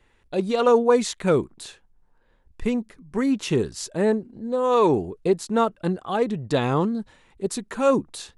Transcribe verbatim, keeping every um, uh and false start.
a yellow waistcoat, pink breeches, and no, it's not an eiderdown, it's a coat.